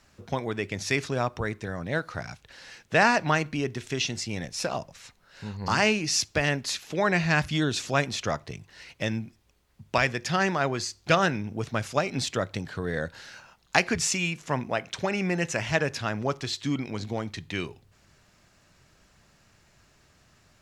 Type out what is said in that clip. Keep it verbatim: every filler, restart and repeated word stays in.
the point where they can safely operate their own aircraft, that might be a deficiency in itself. Mm-hmm. I spent four and a half years flight instructing, and by the time I was done with my flight instructing career, I could see from like twenty minutes ahead of time what the student was going to do.